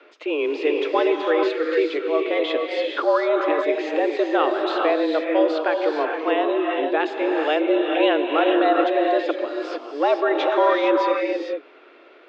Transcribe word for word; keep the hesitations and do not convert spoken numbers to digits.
Teams in twenty-three strategic locations. Corient has extensive knowledge spanning the full spectrum of planning, investing, lending, and money management disciplines. Leverage Corient's